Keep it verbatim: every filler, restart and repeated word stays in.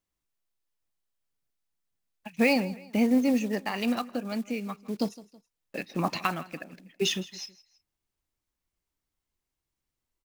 حرفيًا تحسّي إن أنتِ مش بتتعلّمي أكتر ما أنتِ محطوطة ف في مطحنة كده ما فيش